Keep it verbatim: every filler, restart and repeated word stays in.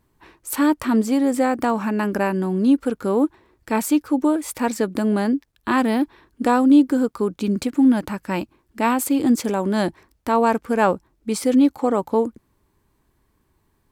सा थामजिरोजा दावहा नांग्रा नङिफोरखौ गासैखौबो सिथारजोबदोंमोन आरो गावनि गोहोखौ दिन्थिफुंनो थाखाय गासै ओनसोलावनो टावारफोराव बिसोरनि खर'खौ